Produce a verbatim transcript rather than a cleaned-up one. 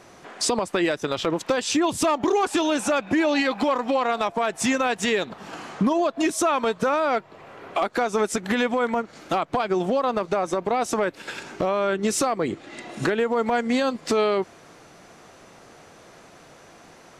Самостоятельно шайбу втащил, сам бросил и забил Егор Воронов. один один. Ну вот не самый, да, оказывается, голевой момент. А, Павел Воронов, да, забрасывает. Э, не самый голевой момент.